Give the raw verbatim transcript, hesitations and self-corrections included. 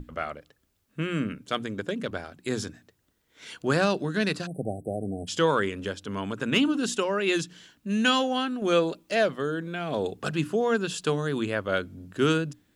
about it. Hmm, something to think about, isn't it? Well, we're going to talk about that in our story in just a moment. The name of the story is No One Will Ever Know. But before the story, we have a good